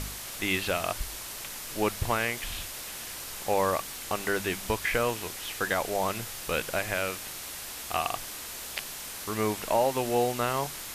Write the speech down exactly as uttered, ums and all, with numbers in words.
these uh, wood planks or under the bookshelves. Oops, forgot one, but I have uh, removed all the wool now.